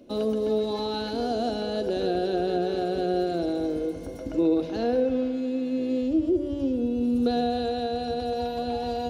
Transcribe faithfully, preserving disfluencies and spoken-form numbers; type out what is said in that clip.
محمد